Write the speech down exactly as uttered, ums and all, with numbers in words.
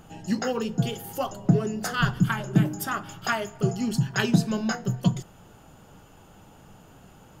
You only get fucked one time. High that time, high for use. I use my motherfucking